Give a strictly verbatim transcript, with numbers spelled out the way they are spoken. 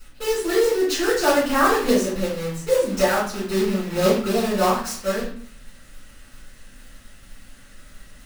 He's losing the church on account of his opinions. His doubts would do him no good at Oxford.